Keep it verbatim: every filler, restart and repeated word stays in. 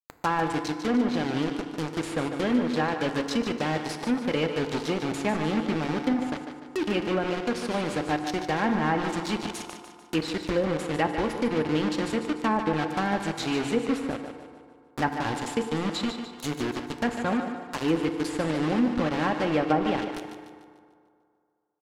Fase de planejamento em que são planejadas atividades concretas de gerenciamento e manutenção e regulamentações a partir da análise de risco. Este plano será posteriormente executado na fase de execução. Na fase seguinte, de verificação, a execução é monitorada e avaliada.